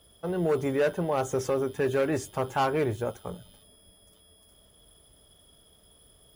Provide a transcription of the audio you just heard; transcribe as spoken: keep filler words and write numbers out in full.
مدیریت مؤسسات تجاری است تا تغییر ایجاد کند.